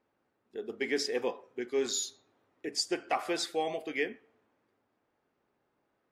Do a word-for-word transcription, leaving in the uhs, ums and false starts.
the biggest ever, because it's the toughest form of the game.